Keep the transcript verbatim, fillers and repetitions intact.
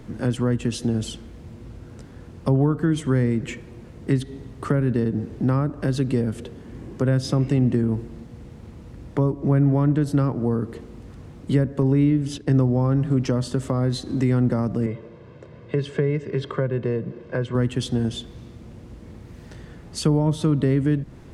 as righteousness. A worker's rage is credited not as a gift, but as something due. But when one does not work, yet believes in the one who justifies the ungodly, his faith is credited as righteousness. So also David